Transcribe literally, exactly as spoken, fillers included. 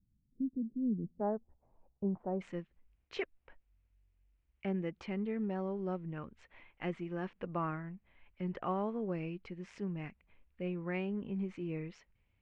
He could hear the sharp, incisive chip and the tender, mellow love notes as he left the barn, and all the way to the sumac they rang in his ears.